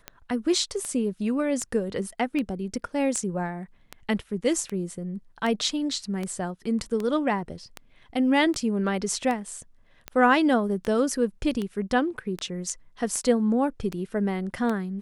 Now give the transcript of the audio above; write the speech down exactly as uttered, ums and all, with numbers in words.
I wish to see if you were as good as everybody declares you are, and for this reason I changed myself into the little rabbit, and ran to you in my distress, for I know that those who have pity for dumb creatures have still more pity for mankind.